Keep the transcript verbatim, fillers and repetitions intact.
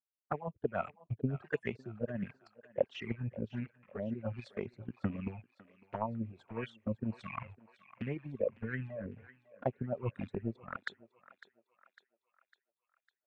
I walked about, looking into the faces of my nieces. That shaven peasant, branded on his face as a cylinder, following his hoarse, broken song. It may be that very morning I cannot look into his heart.